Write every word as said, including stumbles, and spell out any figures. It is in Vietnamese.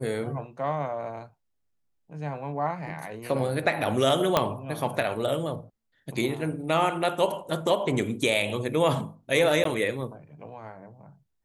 nó Hiểu. không có ờ, nó sẽ không có quá hại như Không là có cái tác động lớn đúng không, đúng nó không rồi, tác động lớn đúng không, nó đúng kiểu nó rồi, nó, nó tốt, nó tốt cho nhuận chàng luôn thì đúng không, ý đúng ý rồi, không vậy đúng không. đúng rồi, đúng rồi.